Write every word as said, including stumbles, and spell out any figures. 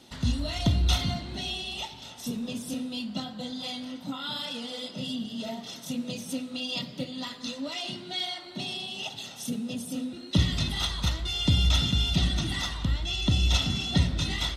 You ain't mad at me. See me, see me bubbling quietly. See me, see me acting like you ain't mad at me. See me, see me.